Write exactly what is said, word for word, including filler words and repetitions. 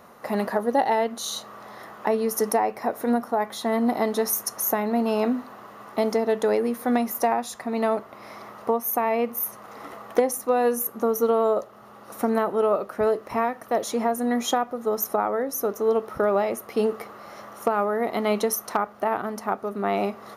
kind of cover the edge. I used a die cut from the collection and just signed my name and did a doily for my stash coming out both sides. This was those little, from that little acrylic pack that she has in her shop of those flowers. So it's a little pearlized pink flower, and I just topped that on top of my